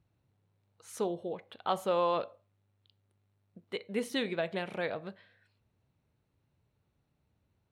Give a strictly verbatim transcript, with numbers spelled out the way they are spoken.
så hårt. Alltså det, det suger verkligen röv.